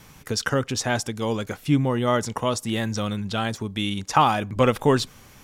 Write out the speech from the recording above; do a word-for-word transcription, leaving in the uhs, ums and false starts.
because Kirk just has to go like a few more yards and cross the end zone and the Giants would be tied. But of course,